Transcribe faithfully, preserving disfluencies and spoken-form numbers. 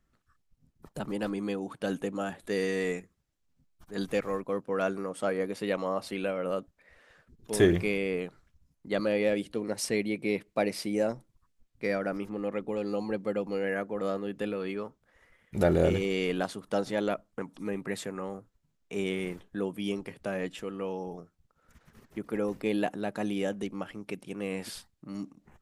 También a mí me gusta el tema este del terror corporal, no sabía que se llamaba así, la verdad, Sí. porque ya me había visto una serie que es parecida, que ahora mismo no recuerdo el nombre, pero me voy acordando y te lo digo. Dale, dale. Eh, la sustancia la- me, me impresionó, eh, lo bien que está hecho, lo, yo creo que la, la calidad de imagen que tiene es mm,